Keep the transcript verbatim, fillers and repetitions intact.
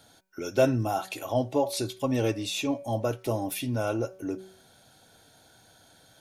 Le Danemark remporte cette première édition en battant en finale le